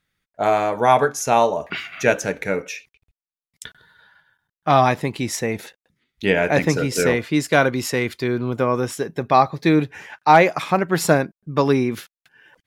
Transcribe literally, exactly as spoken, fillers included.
Uh, Robert Saleh, Jets head coach. Oh, I think he's safe. Yeah, I think, I think so he's too. safe. He's got to be safe, dude. And with all this debacle, dude, I one hundred percent believe